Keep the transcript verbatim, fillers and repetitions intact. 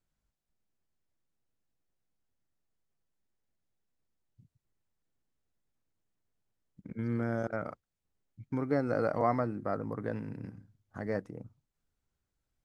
م- مورجان، لا لا، هو عمل بعد مورجان حاجات يعني.